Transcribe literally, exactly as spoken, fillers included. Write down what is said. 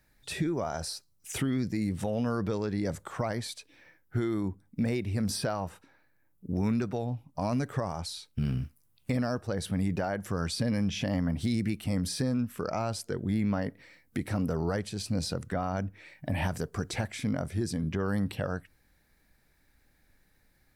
to us through the vulnerability of Christ, who made himself woundable on the cross mm. in our place when he died for our sin and shame, and he became sin for us that we might become the righteousness of God and have the protection of his enduring character.